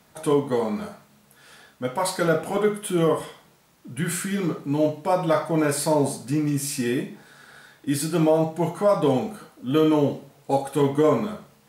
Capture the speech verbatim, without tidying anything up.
octogone. Mais parce que les producteurs du film n'ont pas de la connaissance d'initié, ils se demandent pourquoi donc le nom octogone.